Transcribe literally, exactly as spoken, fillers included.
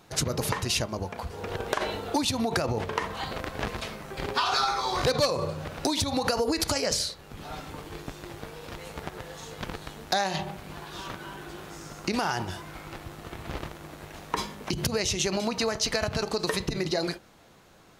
tubadufatisha amaboko. Uyu mugabo Debo, uyu mugabo witwa Yesu. Eh Imana itubesheje mu mujyi wa Kigali atari ko dufite imiryango